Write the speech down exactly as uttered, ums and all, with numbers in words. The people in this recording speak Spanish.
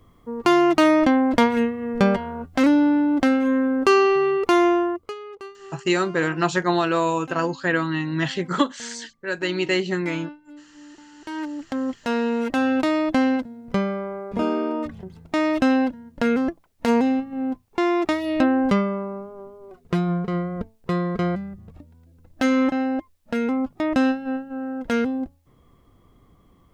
Pero no sé cómo lo tradujeron en México, pero The Imitation Game.